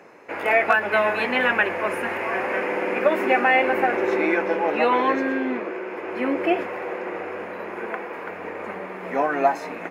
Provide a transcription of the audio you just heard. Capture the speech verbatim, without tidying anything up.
Cuando viene la mariposa. ¿Y cómo se llama él? ¿No sabes? Sí, yo tengo el nombre. ¿John... ¿John qué? John Lassie.